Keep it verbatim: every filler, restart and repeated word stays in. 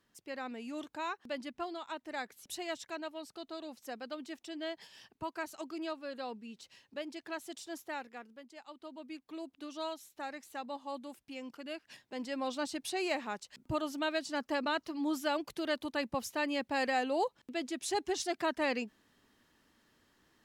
Wspieramy Jurka, będzie pełno atrakcji, przejażdżka na wąskotorówce, będą dziewczyny pokaz ogniowy robić, będzie klasyczny Stargard, będzie Automobil Klub, dużo starych samochodów pięknych, będzie można się przejechać, porozmawiać na temat muzeum, które tutaj powstanie P R L u, będzie przepyszny catering.